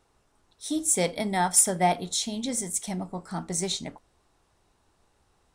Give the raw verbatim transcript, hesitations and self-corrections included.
heats it enough so that it changes its chemical composition.